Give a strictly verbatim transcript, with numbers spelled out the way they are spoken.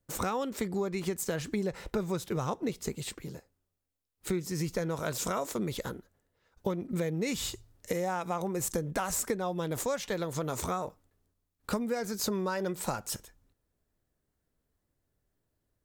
Frauenfigur, die ich jetzt da spiele, bewusst überhaupt nicht zickig spiele? Fühlt sie sich dann noch als Frau für mich an? Und wenn nicht, ja, warum ist denn das genau meine Vorstellung von einer Frau? Kommen wir also zu meinem Fazit.